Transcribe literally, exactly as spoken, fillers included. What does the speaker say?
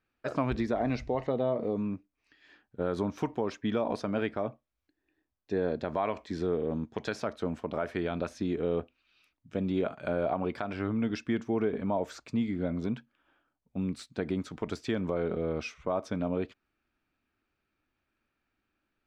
Erst noch mit dieser eine Sportler da, ähm, äh, so ein Footballspieler aus Amerika, der, da war doch diese ähm, Protestaktion vor drei, vier Jahren, dass sie, äh, wenn die äh, amerikanische Hymne gespielt wurde, immer aufs Knie gegangen sind, um dagegen zu protestieren, weil äh, Schwarze in Amerika